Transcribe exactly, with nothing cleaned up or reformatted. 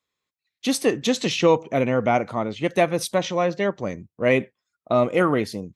just to just to show up at an aerobatic contest, you have to have a specialized airplane, right? Um, air racing.